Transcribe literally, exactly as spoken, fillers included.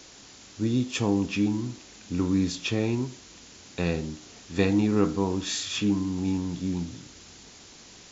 Wee Chong Jin, Louis Chen, and Venerable Shi Ming Yi.